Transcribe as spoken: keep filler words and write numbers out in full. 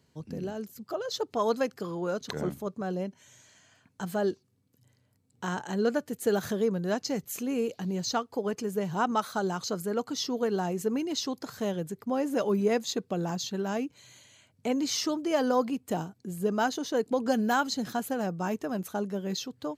אלא על כל השפעות וההתקררויות שחולפות מעליהן. אבל אני לא יודעת אצל אחרים, אני יודעת שאצלי, אני ישר קוראת לזה המחלה. עכשיו, זה לא קשור אליי, זה מין ישות אחרת, זה כמו איזה אויב שפלש אליי, אין לי שום דיאלוג איתה. זה משהו שכמו גנב שנכנס אליי הביתה, ואני צריכה לגרש אותו.